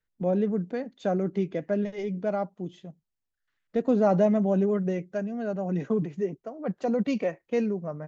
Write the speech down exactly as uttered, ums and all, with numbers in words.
बॉलीवुड पे चलो ठीक है, पहले एक बार आप पूछो। देखो ज्यादा मैं बॉलीवुड देखता नहीं हूँ, मैं ज्यादा हॉलीवुड ही देखता हूँ, बट चलो ठीक है, खेल लूंगा मैं।